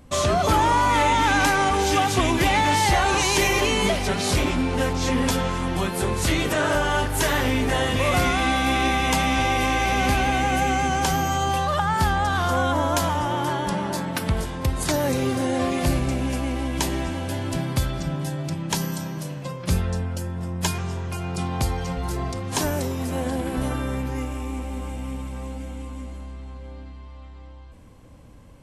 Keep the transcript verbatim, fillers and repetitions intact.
是不愿意失去你的伤心，掌心的痣，我总记得在哪里。